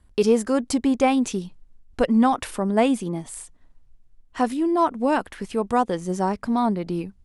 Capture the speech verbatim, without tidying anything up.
It is good to be dainty, but not from laziness. Have you not worked with your brothers as I commanded you?